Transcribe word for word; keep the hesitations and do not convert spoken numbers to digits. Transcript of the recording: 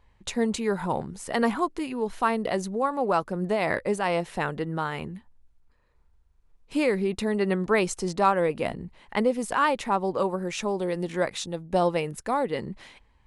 Return to your homes, and I hope that you will find as warm a welcome there as I have found in mine." Here he turned and embraced his daughter again, and if his eye travelled over her shoulder in the direction of Belvane's garden,